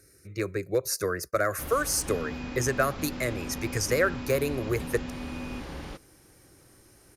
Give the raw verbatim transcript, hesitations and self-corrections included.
Deal Big Whoop stories, but our first story is about the Emmys because they are getting with the